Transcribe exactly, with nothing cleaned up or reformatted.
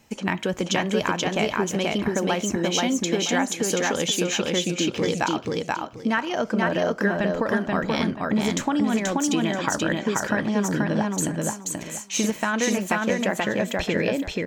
to connect with a Gen Z advocate who's making her life's mission to address the social issues she cares deeply about. Nadia Okamoto grew up in Portland, Oregon, and is a twenty-one-year-old student at Harvard who's currently on a leave of absence. She's a founder and executive director of Period,